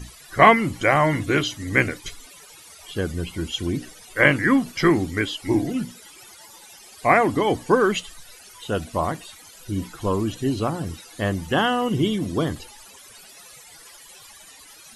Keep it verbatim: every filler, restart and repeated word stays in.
"Come down this minute," said Mister Sweet. "And you too, Miss Moon." "I'll go first," said Fox. He closed his eyes, and down he went.